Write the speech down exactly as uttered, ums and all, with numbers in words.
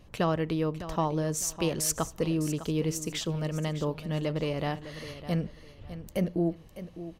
klarar de å betale spelskatter i olika jurisdiktioner men ändå kunna leverera en, en, en, o, en o